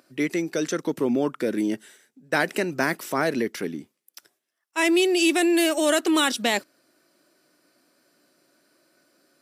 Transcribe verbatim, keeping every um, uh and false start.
dating culture को promote कर रही हैं, that can backfire literally. I mean, even औरत march back.